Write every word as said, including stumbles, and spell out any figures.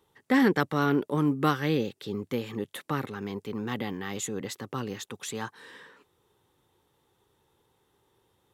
Tähän tapaan on Barrékin tehnyt parlamentin mädännäisyydestä paljastuksia,